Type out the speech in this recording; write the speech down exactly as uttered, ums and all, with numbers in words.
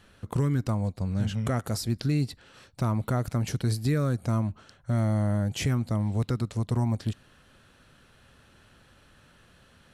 Кроме там, вот, там, знаешь, uh-huh. как осветлить, там, как там что-то сделать, там, э, чем там вот этот вот ром отличается.